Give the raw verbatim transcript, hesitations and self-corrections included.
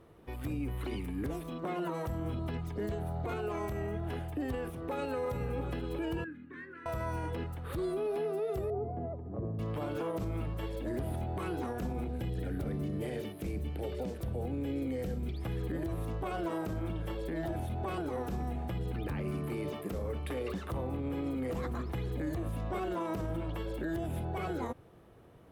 Wie viel Luftballon, Luftballon, Luftballon, Luftballon, Luftballon, så lander vi på balkongen. Luftballon, luftballon, nei, vi drar til kongen. Luftballon, luftballon.